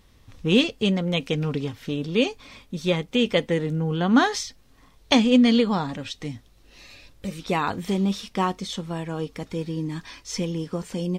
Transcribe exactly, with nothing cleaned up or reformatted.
Είναι μια καινούρια φίλη, γιατί η Κατερινούλα μας ε, είναι λίγο άρρωστη. Παιδιά, δεν έχει κάτι σοβαρό η Κατερίνα. Σε λίγο θα είναι